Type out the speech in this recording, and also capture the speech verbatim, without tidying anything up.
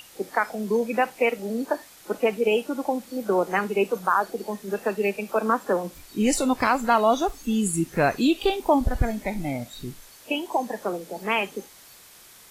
Se ficar com dúvida, pergunta, porque é direito do consumidor, né? Um direito básico do consumidor, que é o direito à informação. Isso no caso da loja física. E quem compra pela internet? Quem compra pela internet